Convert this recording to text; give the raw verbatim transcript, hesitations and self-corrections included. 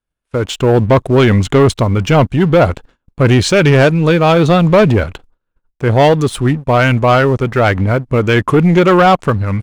Fetched old Buck Williams' ghost on the jump, you bet, but he said he hadn't laid eyes on Bud yet. They hauled the Sweet by and by with a dragnet, but they couldn't get a rap from him,